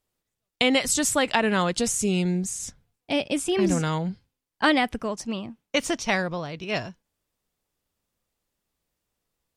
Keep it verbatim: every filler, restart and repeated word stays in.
And it's just like, I don't know, it just seems... It, it seems... I don't know. Unethical to me. It's a terrible idea.